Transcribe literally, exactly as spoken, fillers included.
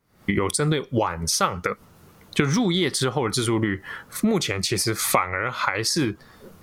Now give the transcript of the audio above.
有针对晚上的，就入夜之后的自助率，目前其实反而还是